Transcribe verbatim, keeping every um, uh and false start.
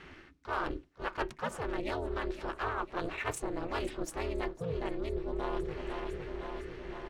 قال: لقد قسم يوما فأعطى الحسن والحسين كلا منهما